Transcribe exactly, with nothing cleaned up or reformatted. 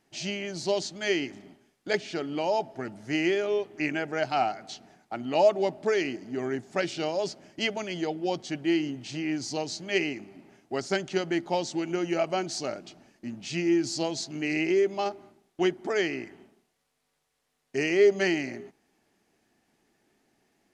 Jesus' name. Let your love prevail in every heart. And Lord, we pray you refresh us even in your word today in Jesus' name. We thank you because we know you have answered. In Jesus' name we pray. Amen.